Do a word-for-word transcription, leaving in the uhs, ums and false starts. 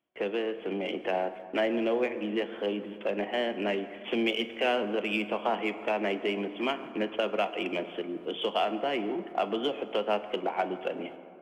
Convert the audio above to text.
كبه سمعيتات ناي نوح جزء خيد فنها ناي سمعيتك زريتك هيبك ناي زي مسمع نتبرع يمثل السوق أنتايو أبزو حطتات كل حالة ثانية